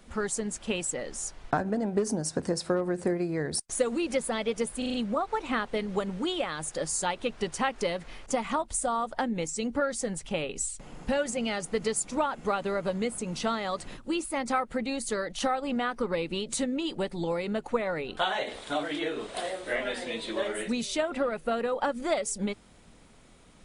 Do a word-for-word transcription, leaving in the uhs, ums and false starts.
persons cases. I've been in business with this for over thirty years. So we decided to see what would happen when we asked a psychic detective to help solve a missing persons case. Posing as the distraught brother of a missing child, we sent our producer, Charlie McElravy, to meet with Lori McQuarrie. Hi, how are you? Very nice to meet you, Lori. We showed her a photo of this